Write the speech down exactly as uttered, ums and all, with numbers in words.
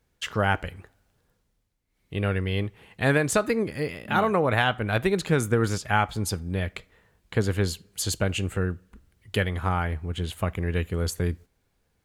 scrapping. You know what I mean? And then something, I don't know what happened. I think it's because there was this absence of Nick because of his suspension for getting high, which is fucking ridiculous. They